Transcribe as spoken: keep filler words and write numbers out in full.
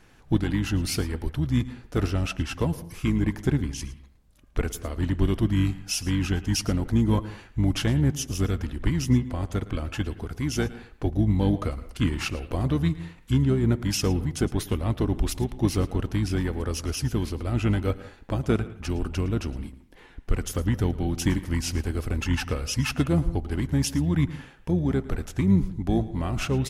Udeležil se je bo tudi tržaški škof Henrik Trevezi. Predstavili bodo tudi sveže tiskano knjigo Mučenec zaradi ljubezni pater Placido Cortese Pogum molka, ki je izšla v Padovi in jo je napisal vicepostulator v postopku za Cortesejevo razglasitev zavlaženega pater Giorgio Lagioni. Predstavitev bo v cerkvi svetega Frančiška Asiškega ob devetnajsti uri, pol ure predtem bo maša v